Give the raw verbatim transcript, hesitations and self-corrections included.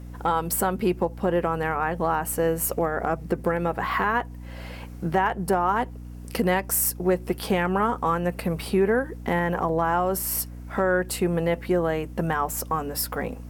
Um, some people put it on their eyeglasses or up the brim of a hat. That dot connects with the camera on the computer and allows her to manipulate the mouse on the screen.